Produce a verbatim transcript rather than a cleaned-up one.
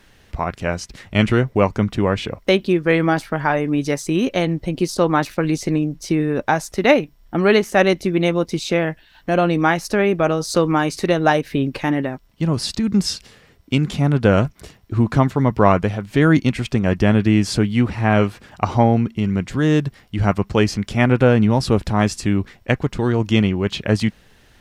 podcast. Andrea, welcome to our show. Thank you very much for having me, Jesse, and thank you so much for listening to us today. I'm really excited to be able to share not only my story, but also my student life in Canada. You know, students in Canada who come from abroad, they have very interesting identities. So you have a home in Madrid, you have a place in Canada, and you also have ties to Equatorial Guinea, which, as you